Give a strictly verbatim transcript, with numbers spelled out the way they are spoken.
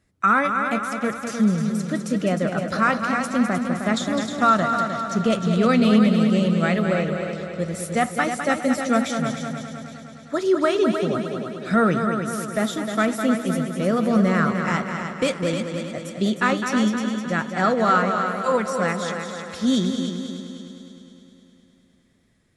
Our expert team has put together a podcasting by professionals product to get your name in the game right away with a step-by-step instruction. What are you waiting for? Hurry, special pricing is available now at bit.ly, that's bit.ly forward slash P